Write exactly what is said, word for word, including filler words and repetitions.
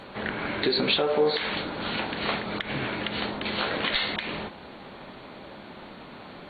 Do some shuffles.